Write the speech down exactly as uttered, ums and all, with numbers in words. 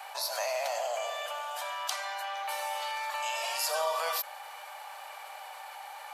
This man, he's over.